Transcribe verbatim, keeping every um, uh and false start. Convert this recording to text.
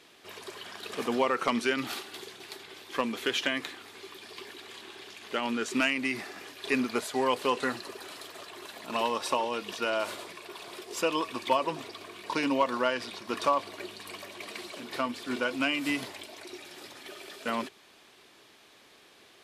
So the water comes in from the fish tank down this ninety into the swirl filter, and all the solids uh, settle at the bottom. Clean water rises to the top and comes through that ninety down